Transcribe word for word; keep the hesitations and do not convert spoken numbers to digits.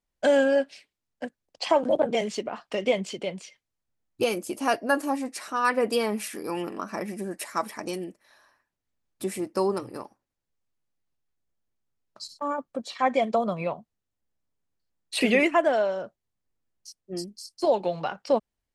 呃，呃，差不多的电器吧，对，电器电器。电器，它那它是插着电使用的吗？还是就是插不插电，就是都能用？插不插电都能用，取决于就是它的嗯，做工吧，做